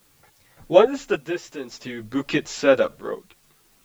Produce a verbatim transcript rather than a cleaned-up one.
What is the distance to Bukit Sedap Road?